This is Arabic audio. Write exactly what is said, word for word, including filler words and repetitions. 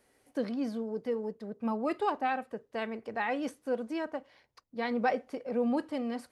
تغيظه وت وت وتموّته هتعرف ت تعمل كده، عايز ترضيه هت يعني بقت ريموت الناس